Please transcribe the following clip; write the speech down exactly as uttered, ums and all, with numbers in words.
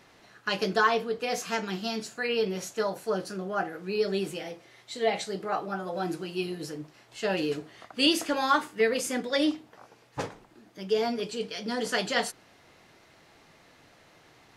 I can dive with this, have my hands free, and this still floats in the water. Real easy. I should have actually brought one of the ones we use and show you. These come off very simply. Again, it, you, notice I just